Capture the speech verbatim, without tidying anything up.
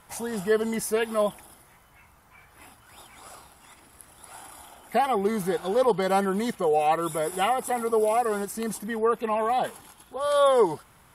He's giving me signal. Kind of lose it a little bit underneath the water, but now it's under the water and it seems to be working all right. Whoa!